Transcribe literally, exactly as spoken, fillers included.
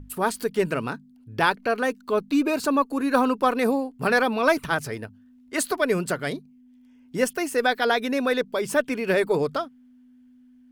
स्वास्थ्य केन्द्रमा डाक्टरलाई कति बेरसम्म कुरिरहनु पर्ने हो भनेर मलाई थाहा छैन। यस्तो पनि हुन्छ कहीँ? यस्तै सेवाका लागि नै मैले पैसा तिरिरहेको हो त?